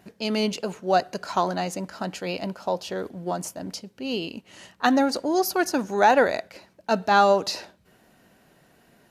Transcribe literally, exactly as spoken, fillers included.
image of what the colonizing country and culture wants them to be. And there's all sorts of rhetoric about